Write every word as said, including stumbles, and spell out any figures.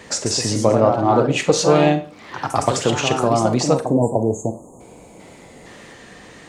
Jste si zbalila to nádobičko svoje a pak jste už čekala na výsledku?